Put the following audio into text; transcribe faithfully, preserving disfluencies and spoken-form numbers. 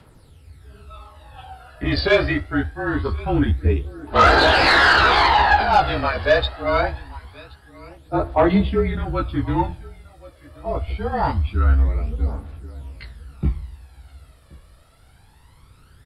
He says he prefers a ponytail. I'll do my best, Troy. Uh, are you sure you know what you're doing? Oh, sure I'm sure I know what I'm doing.